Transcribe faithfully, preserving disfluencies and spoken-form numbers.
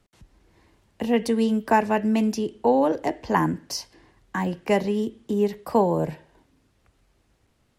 Rydw i'n gorfod mynd i ôl y plant a'i gyrru i'r côr.